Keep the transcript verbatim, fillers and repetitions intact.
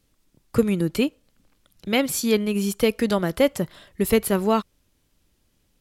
communauté, même si elle n'existait que dans ma tête, le fait de savoir